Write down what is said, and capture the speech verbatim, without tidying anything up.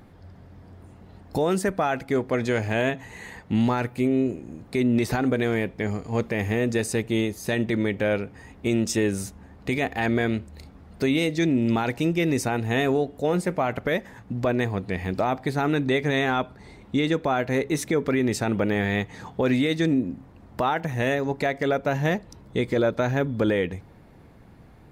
कौन से पार्ट के ऊपर जो है मार्किंग के निशान बने हुए होते हैं, जैसे कि सेंटीमीटर, इंचेस, ठीक है, एम एम। तो ये जो मार्किंग के निशान हैं वो कौन से पार्ट पे बने होते हैं। तो आपके सामने देख रहे हैं आप, ये जो पार्ट है इसके ऊपर ये निशान बने हुए हैं, और ये जो पार्ट है वो क्या कहलाता है, ये कहलाता है ब्लेड।